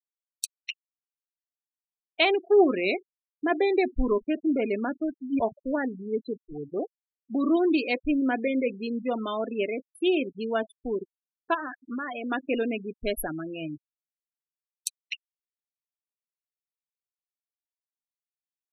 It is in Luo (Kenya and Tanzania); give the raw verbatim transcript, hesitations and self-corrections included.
En kure ma bende puro ket mbele mathoth ji ok wal gi weche puodho. Burundi e piny ma bende gin joma oriere tir gi wach pur ka ma ema kelonegi pesa mang'eny.